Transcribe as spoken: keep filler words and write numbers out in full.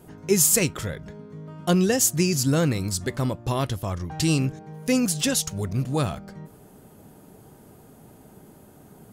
is sacred. Unless these learnings become a part of our routine, things just wouldn't work.